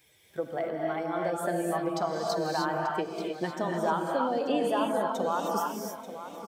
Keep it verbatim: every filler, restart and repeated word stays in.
problemima i onda sam običala da ćemo raditi na tom zakonu i zapravo ću